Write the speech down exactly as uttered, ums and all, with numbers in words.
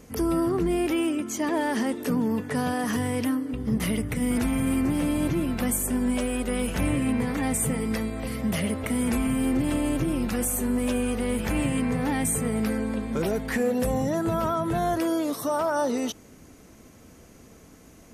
तू मेरी चाहतों का हरम, धड़कने मेरी बस में रहे ना सनम, धड़कने मेरी बस में रहे ना सनम, रख लेना मेरी ख्वाहिश।